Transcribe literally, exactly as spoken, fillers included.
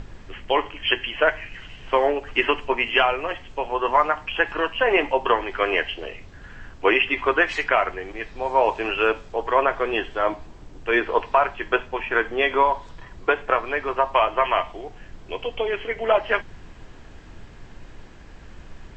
W polskich przepisach są, jest odpowiedzialność spowodowana przekroczeniem obrony koniecznej. Bo jeśli w kodeksie karnym jest mowa o tym, że obrona konieczna to jest odparcie bezpośredniego, bezprawnego zamachu, no to to jest regulacja